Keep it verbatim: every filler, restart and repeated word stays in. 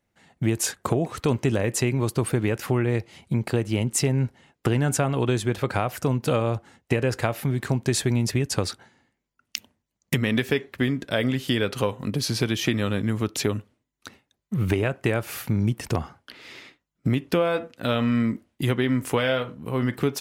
Wird gekocht und die Leute sehen, was da für wertvolle Ingredienzien drinnen sind, oder es wird verkauft und äh, der, der es kaufen will, kommt deswegen ins Wirtshaus? Im Endeffekt gewinnt eigentlich jeder drauf und das ist ja das Schöne an der Innovation. Wer darf mit da? Mit da, ähm, ich habe eben vorher, habe ich mich kurz